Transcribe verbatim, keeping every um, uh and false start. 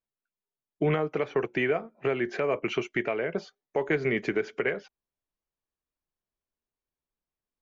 Una altra sortida, realitzada pels hospitalers, poques nits després.